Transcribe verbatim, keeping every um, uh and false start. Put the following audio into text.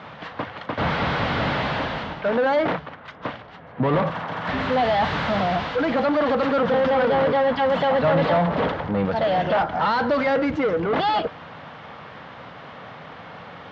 भाई बोलो। लगाया नहीं, खत्म करो खत्म करो। बचाओ बचाओ बचाओ बचाओ बचाओ बचाओ। नहीं बचा, हाथ तो गया नीचे।